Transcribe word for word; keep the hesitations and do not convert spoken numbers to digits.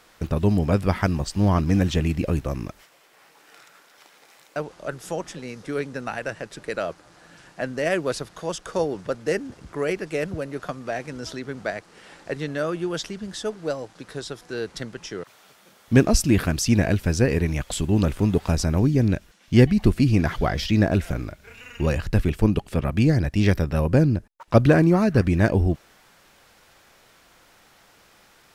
تضم مذبحا مصنوعا من الجليد أيضا. Unfortunately, during the night I had to get up, and there it was of course cold, but then great again when you come back in the sleeping bag, and you know you were sleeping so well because of the temperature. من أصل خمسين ألف زائر يقصدون الفندق سنويا، يبيت فيه نحو عشرين ألفا، ويختفي الفندق في الربيع نتيجة الذوبان قبل أن يعاد بناؤه